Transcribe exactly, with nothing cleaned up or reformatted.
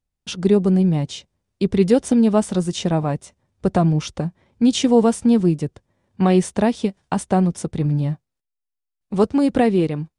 Ш гребаный мяч. И придется мне вас разочаровать, потому что ничего у вас не выйдет, мои страхи останутся при мне. Вот мы и проверим,